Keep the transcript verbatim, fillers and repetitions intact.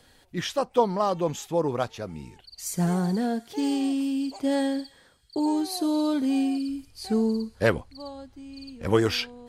I šta tom mladom stvoru vraća mir? Sanak ide uz ulicu. Evo, evo još